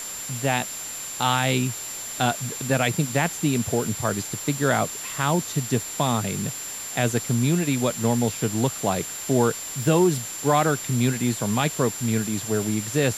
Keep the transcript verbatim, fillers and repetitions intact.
that I uh, that I think that's the important part, is to figure out how to define as a community what normal should look like for those broader communities or micro communities where we exist,